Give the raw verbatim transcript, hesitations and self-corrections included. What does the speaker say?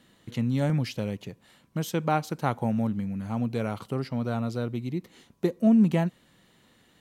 که نیای مشترکه، مثل بحث تکامل میمونه. همون درخت‌ها رو شما در نظر بگیرید، به اون میگن